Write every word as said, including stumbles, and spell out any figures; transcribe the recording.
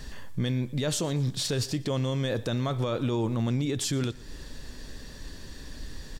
Men jeg så en statistik, der var noget med, at Danmark var, lå nummer niogtyve.